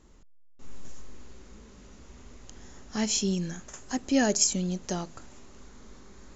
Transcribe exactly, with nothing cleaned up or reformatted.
афина опять все не так